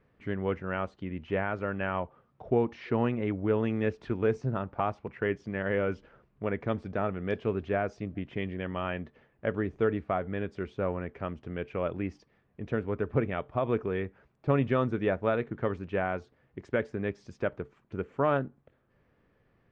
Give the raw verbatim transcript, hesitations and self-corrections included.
Adrian Wojnarowski, the Jazz are now, quote, showing a willingness to listen on possible trade scenarios. When it comes to Donovan Mitchell, the Jazz seem to be changing their mind every thirty-five minutes or so when it comes to Mitchell, at least in terms of what they're putting out publicly. Tony Jones of The Athletic, who covers the Jazz, expects the Knicks to step to, to the front